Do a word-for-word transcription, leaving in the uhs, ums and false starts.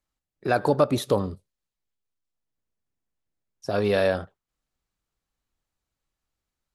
La copa pistón. Sabía ya.